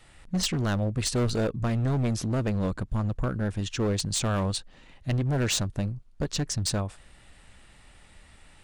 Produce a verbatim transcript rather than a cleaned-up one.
Mister Lamel bestows a by no means loving look upon the partner of his joys and sorrows, and he mutters something, but checks himself.